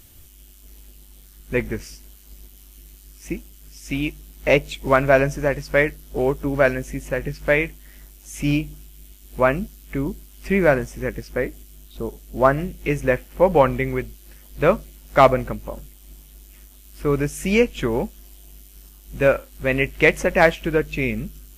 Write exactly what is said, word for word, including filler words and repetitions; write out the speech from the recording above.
like this. See, C H one valence is satisfied, O two valence is satisfied, C one, two, three valence is satisfied. So one is left for bonding with the carbon compound. So the C H O, the when it gets attached to the chain,